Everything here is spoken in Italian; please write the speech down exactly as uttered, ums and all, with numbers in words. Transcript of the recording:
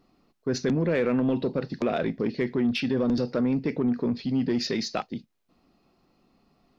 Queste mura erano molto particolari poiché coincidevano esattamente con i confini dei sei stati.